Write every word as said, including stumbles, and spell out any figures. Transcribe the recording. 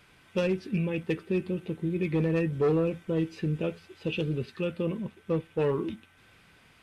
Writes in my Textator to quickly generate boilerplate syntax such as the skeleton of a for loop.